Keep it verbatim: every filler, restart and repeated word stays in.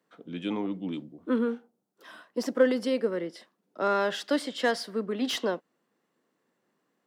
ледяную глыбу. Угу. Если про людей говорить, а что сейчас вы бы лично